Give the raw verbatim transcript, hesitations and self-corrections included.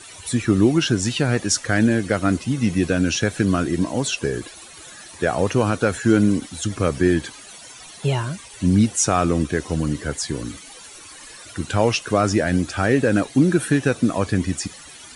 Psychologische Sicherheit ist keine Garantie, die dir deine Chefin mal eben ausstellt. Der Autor hat dafür ein super Bild. Ja. Die Mietzahlung der Kommunikation. Du tauschst quasi einen Teil deiner ungefilterten Authentizität